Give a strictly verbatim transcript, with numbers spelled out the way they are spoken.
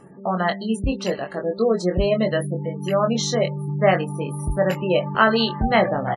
Ona ističe da kada dođe vreme da se penzioniše, seli se iz Srbije, ali ne daleko.